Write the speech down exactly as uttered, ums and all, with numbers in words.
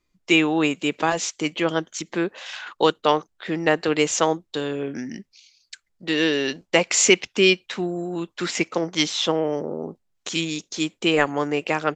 des hauts et des bas. C'était dur un petit peu, autant qu'une adolescente, de, de- d'accepter tout- toutes ces conditions qui, qui étaient à mon égard un